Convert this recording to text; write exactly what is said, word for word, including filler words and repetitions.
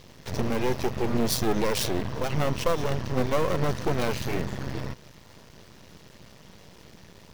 احتمالات يقول نوصل لعشرين، واحنا ان شاء الله نتمنى انها تكون عشرين.